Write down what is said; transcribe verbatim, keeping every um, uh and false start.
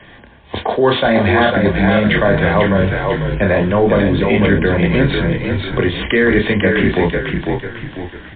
Of course I am happy that the man tried to help me and that nobody was injured during the incident, but it's scary to think that people